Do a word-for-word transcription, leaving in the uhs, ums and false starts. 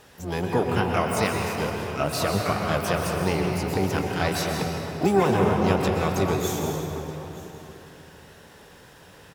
能够看到这样子的呃想法，还有这样子的内容是非常开心的。另外呢，我们要讲到这本书。